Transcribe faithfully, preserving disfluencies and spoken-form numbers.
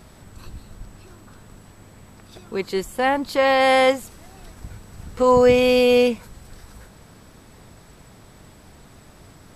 which is Sanchez, Pui,